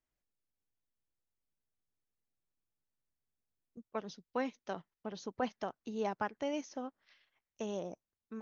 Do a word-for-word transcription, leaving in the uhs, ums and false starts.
Por supuesto, por supuesto. Y aparte de eso, eh,